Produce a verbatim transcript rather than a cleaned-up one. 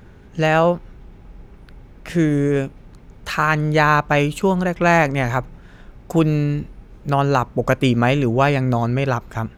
แล้วคือทานยาไปช่วงแรกๆเนี่ยครับคุณนอนหลับปกติไหมหรือว่ายังนอนไม่หลับครับ